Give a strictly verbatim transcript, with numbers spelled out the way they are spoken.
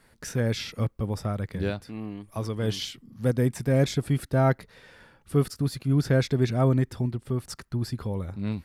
siehst du jemanden, was hergeht. Yeah. Mm. Also weißt, wenn du jetzt in den ersten fünf Tagen fünfzigtausend Views hast, dann wirst du auch nicht hundertfünfzigtausend holen. Mm.